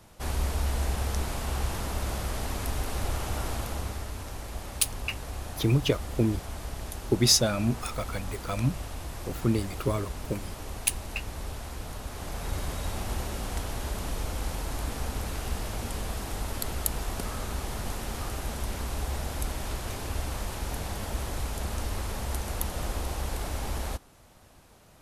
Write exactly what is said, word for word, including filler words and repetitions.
Kimu kya kkumi kubisaamu akakadde kamu ofuna emitwalo kkumi.